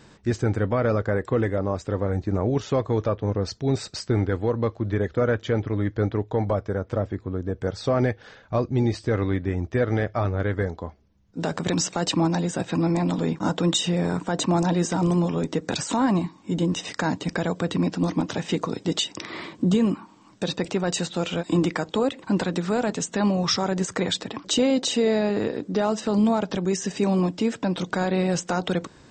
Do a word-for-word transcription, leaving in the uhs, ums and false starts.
Este întrebarea la care colega noastră Valentina Ursu a căutat un răspuns stând de vorbă cu directoarea Centrului pentru combaterea traficului de persoane al Ministerului de Interne, Ana Revenco. Dacă vrem să facem o analiză a fenomenului, atunci facem o analiză a numărului de persoane identificate care au pătimit în urma traficului. Deci, din perspectiva acestor indicatori, într-adevăr, atestăm o ușoară descreștere. Ceea ce, de altfel, nu ar trebui să fie un motiv pentru care statul